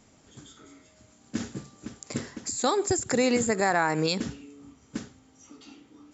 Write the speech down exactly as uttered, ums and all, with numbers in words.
солнце скрыли за горами